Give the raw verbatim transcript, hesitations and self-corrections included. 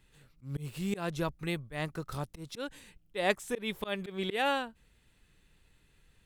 मिगी अज्ज अपने बैंक खाते च टैक्स रिफंड मिलेआ।